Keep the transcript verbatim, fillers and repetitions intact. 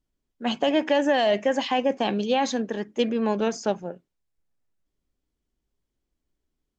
محتاجة كذا كذا حاجة تعمليها عشان ترتبي موضوع السفر.